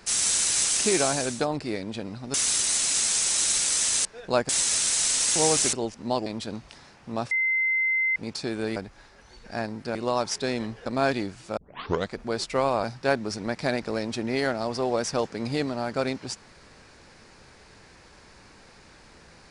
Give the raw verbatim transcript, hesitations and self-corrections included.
kid, I had a donkey engine, like a well, it's a little model engine. My me to the and uh, live steam locomotive uh, work at West Dry. Dad was a mechanical engineer, and I was always helping him, and I got interested.